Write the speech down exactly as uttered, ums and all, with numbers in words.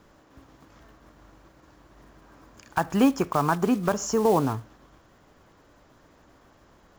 атлетико мадрид барселона